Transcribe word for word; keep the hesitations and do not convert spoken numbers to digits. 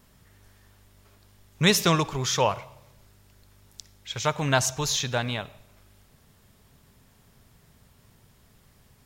Nu este un lucru ușor. Și așa cum ne-a spus și Daniel,